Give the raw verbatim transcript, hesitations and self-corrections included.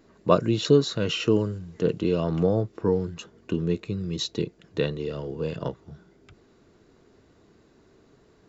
but research has shown that they are more prone to making mistakes than they are aware of